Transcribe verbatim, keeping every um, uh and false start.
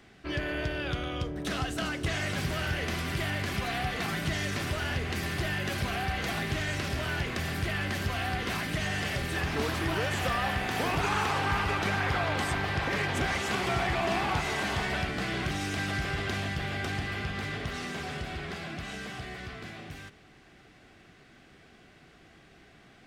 Yeah, because I came to play, came to play, I came to play, came to play, I came to play, came to play, I came to play. Georgie wrist off. Oh, around the Bengals! He takes the Bengal off!